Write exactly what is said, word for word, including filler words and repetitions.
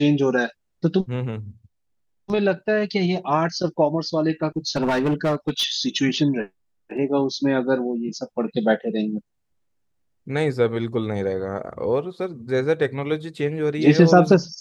Change हो रहा है, तो हम्म हम्म। तुम्हें लगता है कि ये आर्ट्स और कॉमर्स वाले का कुछ सर्वाइवल का कुछ सिचुएशन रहेगा उसमें, अगर वो ये सब पढ़ के बैठे रहेंगे? नहीं सर, बिल्कुल नहीं रहेगा। और सर जैसे टेक्नोलॉजी चेंज हो रही है जिस और हिसाब से,